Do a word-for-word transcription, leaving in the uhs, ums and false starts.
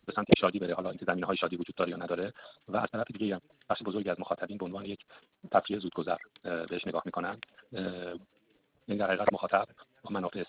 به سمت شادی بره، حالا اینکه زمینه‌های شادی وجود داره یا نداره. و از طرف دیگه هم بخش بزرگی از مخاطبین به عنوان یک تفریح زودگذر بهش نگاه میکنن. این در حقیقت مخاطب با منافع